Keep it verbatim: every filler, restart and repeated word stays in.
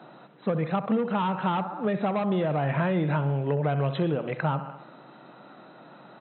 สวัสดีครับคุณลูกค้าครับไม่ทราบว่ามีอะไรให้ทางโรงแรมเราช่วยเหลือไหมครับ